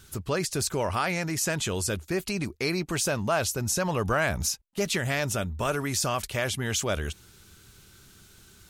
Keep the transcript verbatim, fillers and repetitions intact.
the place to score high-end essentials at fifty to eighty percent less than similar brands. Get your hands on buttery soft cashmere sweaters